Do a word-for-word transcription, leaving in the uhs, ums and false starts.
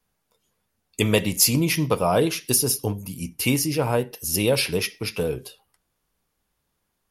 Im medizinischen Bereich ist es um die I T-Sicherheit sehr schlecht bestellt.